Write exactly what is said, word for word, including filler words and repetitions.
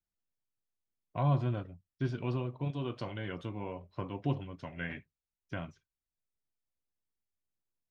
哦，真的的，就是我说工作的种类有做过很多不同的种类，这样子。